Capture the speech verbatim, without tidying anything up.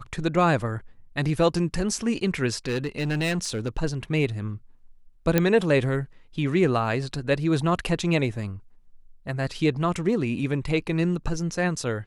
to the driver, and he felt intensely interested in an answer the peasant made him. But a minute later, he realized that he was not catching anything, and that he had not really even taken in the peasant's answer.